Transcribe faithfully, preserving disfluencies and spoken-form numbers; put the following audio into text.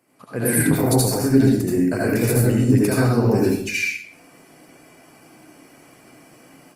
Elle fut enfance en fidélité avec la famille des Karamandaïch.